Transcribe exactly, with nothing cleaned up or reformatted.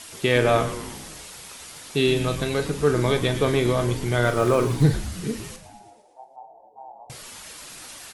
quiera. Y no tengo ese problema que tiene tu amigo, a mí sí me agarra LOL.